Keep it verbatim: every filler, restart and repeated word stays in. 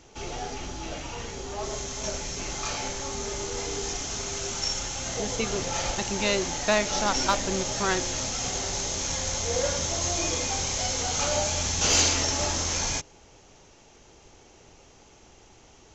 Let's see if I can get a better shot up in the front.